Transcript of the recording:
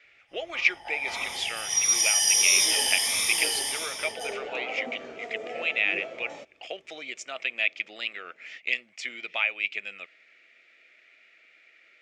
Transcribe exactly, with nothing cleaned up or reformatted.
What was your biggest concern throughout the game, though? Because there were a couple different ways you can you can point at it, but hopefully it's nothing that could linger into the bye week and then the